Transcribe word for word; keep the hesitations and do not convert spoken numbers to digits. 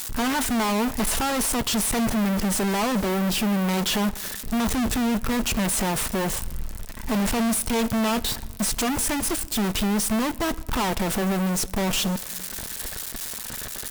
I have now, as far as such a sentiment is allowable in human nature, nothing to reproach myself with. And if I mistake not, a strong sense of duty is no bad part of a woman's portion.